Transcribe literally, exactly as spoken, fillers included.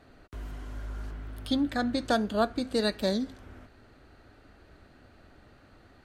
Quin canvi tan ràpid era aquell!